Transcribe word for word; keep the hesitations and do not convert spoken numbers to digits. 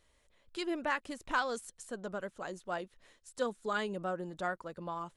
"Give him back his palace," said the butterfly's wife, still flying about in the dark like a moth.